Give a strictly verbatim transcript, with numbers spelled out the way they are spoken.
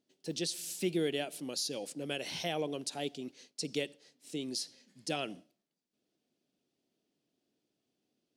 to just figure it out for myself, no matter how long I'm taking to get things done.